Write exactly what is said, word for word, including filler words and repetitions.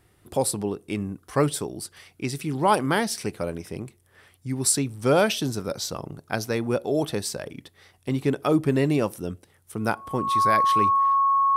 possible in Pro Tools is if you right mouse click on anything, you will see versions of that song as they were auto-saved, and you can open any of them from that point. You say, actually,